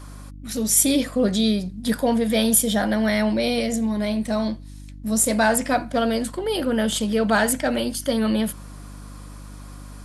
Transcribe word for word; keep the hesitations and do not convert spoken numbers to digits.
o círculo de, de convivência já não é o mesmo, né? Então, você básica, pelo menos comigo, né? Eu cheguei, eu basicamente tenho a minha